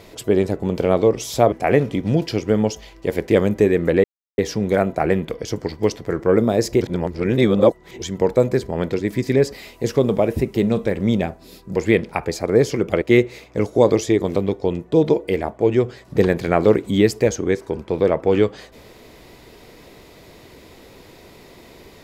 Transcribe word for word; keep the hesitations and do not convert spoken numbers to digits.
experiencia como entrenador, sabe talento y muchos vemos y efectivamente Dembélé es un gran talento, eso por supuesto, pero el problema es que en los importantes momentos difíciles es cuando parece que no termina. Pues bien, a pesar de eso, le parece que el jugador sigue contando con todo el apoyo del entrenador y este a su vez con todo el apoyo